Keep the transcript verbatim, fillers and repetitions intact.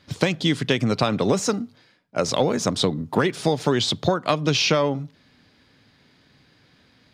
Thank you for taking the time to listen. As always, I'm so grateful for your support of the show.